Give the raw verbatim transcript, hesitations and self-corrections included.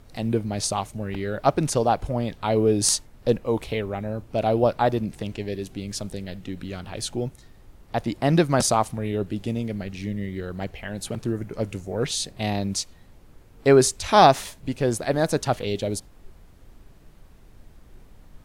end of my sophomore year. Up until that point, I was an okay runner, but I, wa- I didn't think of it as being something I'd do beyond high school. At the end of my sophomore year, beginning of my junior year, my parents went through a, a divorce, and it was tough because, I mean, that's a tough age. I was